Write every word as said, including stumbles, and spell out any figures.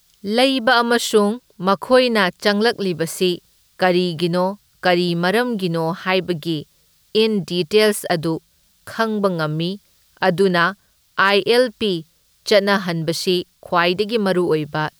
ꯂꯩꯕ ꯑꯃꯁꯨꯡ ꯃꯈꯣꯏꯅ ꯆꯪꯂꯛꯂꯤꯕꯁꯤ ꯀꯔꯤꯒꯤꯅꯣ ꯀꯔꯤ ꯃꯔꯝꯒꯤꯅꯣ ꯍꯥꯏꯕꯒꯤ ꯏꯟ ꯗꯤꯇꯦꯜꯁ ꯑꯗꯨ ꯈꯪꯕ ꯉꯝꯃꯤ, ꯑꯗꯨꯅ ꯑꯥꯏ ꯑꯦꯜ ꯄꯤ ꯆꯠꯅꯍꯟꯕꯁꯤ ꯈ꯭ꯋꯥꯏꯗꯒꯤ ꯃꯔꯨꯑꯣꯏꯕ